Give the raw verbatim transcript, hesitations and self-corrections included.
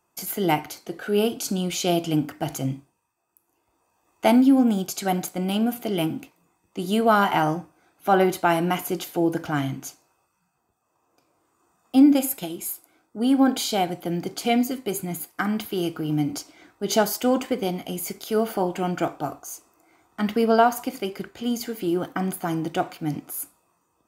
to select the Create New Shared Link button. Then you will need to enter the name of the link, the U R L, followed by a message for the client. In this case, we want to share with them the terms of business and fee agreement, which are stored within a secure folder on Dropbox, and we will ask if they could please review and sign the documents.